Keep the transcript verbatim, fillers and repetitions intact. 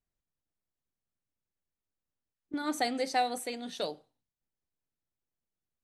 Nossa, aí não deixava você ir no show.